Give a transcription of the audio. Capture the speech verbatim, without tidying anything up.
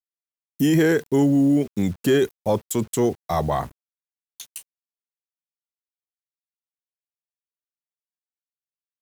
Ihe owuwu nke ọtụtụ agba.